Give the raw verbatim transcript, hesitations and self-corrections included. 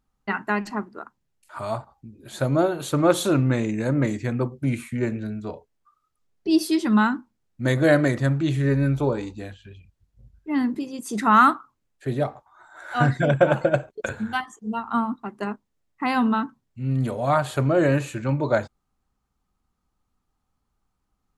两道差不多。好，什么什么是每人每天都必须认真做？必须什么？每个人每天必须认真做的一件事情，嗯，必须起床。睡觉。哦，睡觉。行吧，行吧，嗯，好的。还有吗？嗯，有啊，什么人始终不敢